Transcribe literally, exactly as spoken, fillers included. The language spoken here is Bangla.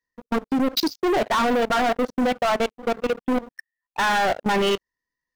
ভর্তি হচ্ছে স্কুলে, তাহলে এবার হয়তো স্কুলের টয়লেট গুলোকে একটু মানে